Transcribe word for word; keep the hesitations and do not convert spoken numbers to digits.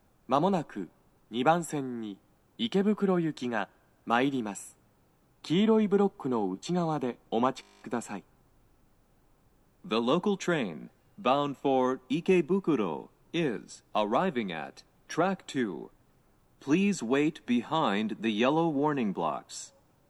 まもなくにばん線に池袋行きが参ります。黄色いブロックの内側でお待ちください。 The local train bound for Ikebukuro is arriving at track two. Please wait behind the yellow warning blocks.